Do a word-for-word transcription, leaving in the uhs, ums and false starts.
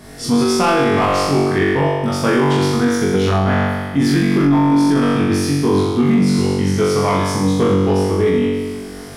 smo zastavili varstvo ukrepov nastajajoče slovenske države in z veliko enotnostjo in plebiscito zgodovinsko izglasovali samostojno po Sloveniji.